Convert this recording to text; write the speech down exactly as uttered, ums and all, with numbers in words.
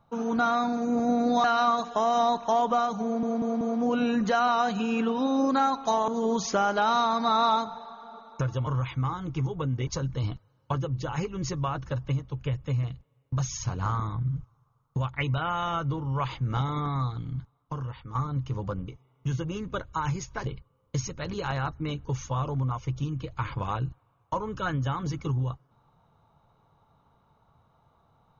خاطبهم الجاهلون قالوا سلاما। तर्जुमा रहमान के वो बंदे चलते हैं और जब जाहिल उनसे बात करते हैं तो कहते हैं बस सलाम। व इबादुर रहमान, और रहमान के वो बंदे जो जमीन पर आहिस्ता है। इससे पहली आयात में कुफ्फार और मुनाफिकीन के अहवाल और उनका अंजाम जिक्र हुआ।